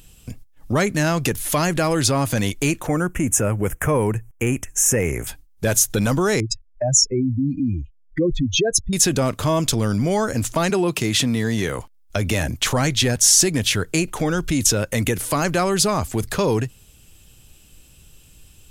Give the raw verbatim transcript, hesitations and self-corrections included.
Right now, get five dollars off any eight-corner pizza with code eight save. That's the number eight, S A V E. Go to jets pizza dot com to learn more and find a location near you. Again, try Jet's signature eight-corner pizza and get five dollars off with code